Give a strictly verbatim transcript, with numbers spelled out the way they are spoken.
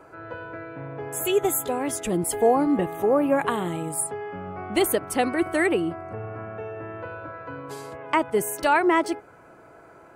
See the stars transform before your eyes this September thirtieth at the Star Magic